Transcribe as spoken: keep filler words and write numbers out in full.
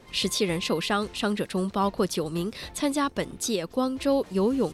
十七人受伤，伤者中包括九名参加本届光州游泳